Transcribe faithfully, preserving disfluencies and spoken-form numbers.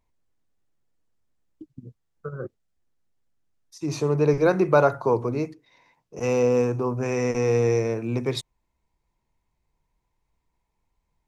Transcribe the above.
Sì, sono delle grandi baraccopoli eh, dove le persone